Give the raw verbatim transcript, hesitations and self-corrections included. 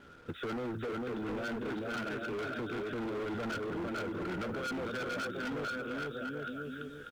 Son los determinantes para que estos hechos no vuelvan a ocurrir. No podemos ser racionales.